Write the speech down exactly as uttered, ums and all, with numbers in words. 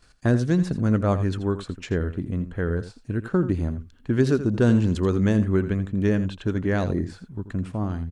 As Vincent went about his works of charity in Paris, it occurred to him to visit the dungeons where the men who had been condemned to the galleys were confined.